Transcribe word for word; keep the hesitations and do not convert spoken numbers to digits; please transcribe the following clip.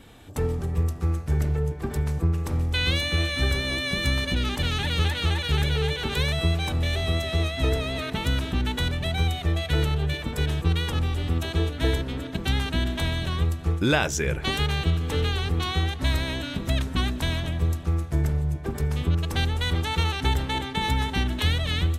Laser.